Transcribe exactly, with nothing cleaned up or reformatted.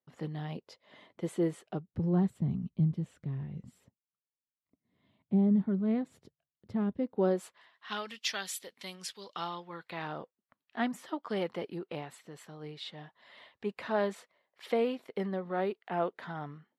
of the night. This is a blessing in disguise. And her last topic was how to trust that things will all work out. I'm so glad that you asked this, Alicia, because faith in the right outcome